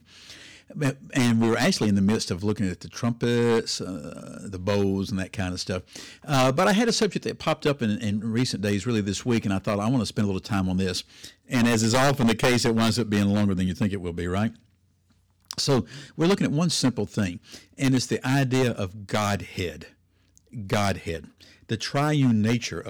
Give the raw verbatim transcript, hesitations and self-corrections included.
And we were actually in the midst of looking at the trumpets, uh, the bows, and that kind of stuff. Uh, but I had a subject that popped up in, in recent days, really this week, and I thought I want to spend a little time on this. And as is often the case, it winds up being longer than you think it will be, right? So we're looking at one simple thing, and it's the idea of Godhead. Godhead, the triune nature